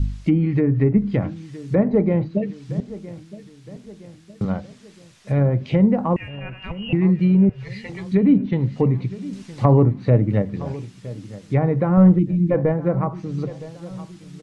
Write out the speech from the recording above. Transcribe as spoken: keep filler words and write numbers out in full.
değildir dedik ya. Bence gençler, bence gençler, bence gençler e, kendi girildiğini düşündükleri için politik tavır sergilediler. Yani daha önce de benzer haksızlık